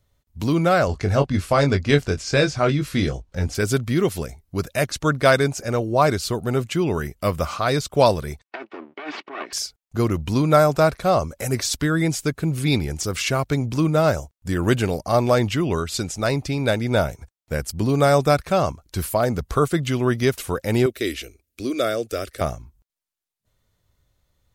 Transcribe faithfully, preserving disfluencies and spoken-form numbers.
Blue Nile can help you find the gift that says how you feel and says it beautifully, with expert guidance and a wide assortment of jewelry of the highest quality at the best price. Go to Blue Nile dot com and experience the convenience of shopping Blue Nile, the original online jeweler since nineteen ninety-nine. That's Blue Nile dot com to find the perfect jewelry gift for any occasion. Blue Nile dot com.